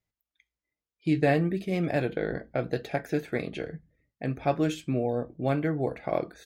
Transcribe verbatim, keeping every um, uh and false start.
He then became editor of the "Texas Ranger" and published more "Wonder Warthogs".